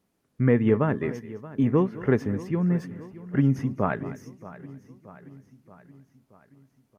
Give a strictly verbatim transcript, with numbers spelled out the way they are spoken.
medievales y dos recensiones principales.